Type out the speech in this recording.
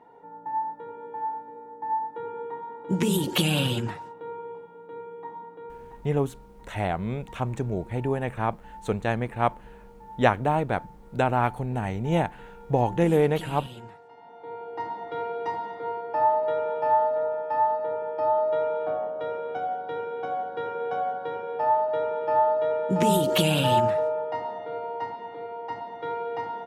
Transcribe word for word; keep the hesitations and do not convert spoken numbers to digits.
B Game นี่เราแถมทำจมูกให้ด้วยนะครับสนใจไหมครับอยากได้แบบดาราคนไหนเนี่ยบอกได้เลยนะครับB Game